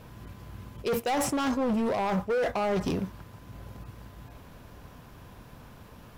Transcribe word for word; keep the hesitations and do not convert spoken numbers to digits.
If that's not who you are, where are you?